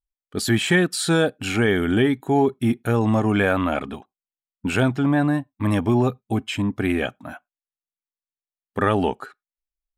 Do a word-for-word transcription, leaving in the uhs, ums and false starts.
Посвящается Джею Лейку и Элмару Леонарду. Джентльмены, мне было очень приятно. Пролог.